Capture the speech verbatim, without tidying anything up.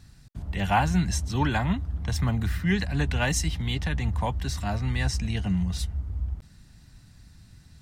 Der Rasen ist so lang, dass man gefühlt alle dreißig Meter den Korb des Rasenmähers leeren muss.